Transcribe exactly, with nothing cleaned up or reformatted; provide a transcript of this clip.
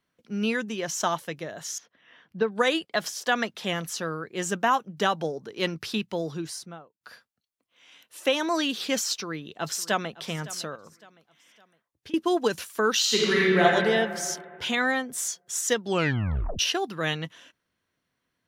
near the esophagus. The rate of stomach cancer is about doubled in people who smoke. Family history of stomach cancer. People with first-degree relatives, parents, siblings, children